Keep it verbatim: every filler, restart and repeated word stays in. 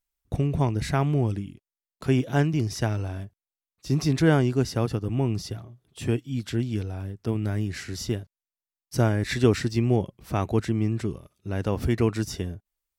空旷的沙漠里可以安定下来，仅仅这样一个小小的梦想，却一直以来都难以实现。在十九世纪末，法国殖民者来到非洲之前，